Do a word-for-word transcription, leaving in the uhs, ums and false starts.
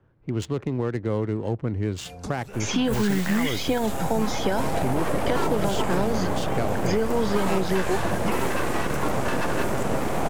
He was looking where to go to open his practice. six rue Lucien Francia, quatre-vingt-quinze, zéro zéro zéro.